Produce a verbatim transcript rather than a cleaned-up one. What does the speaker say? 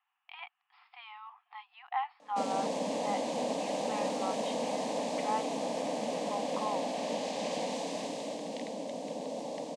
It's still the U S dollar that is used very much in Australia for gold.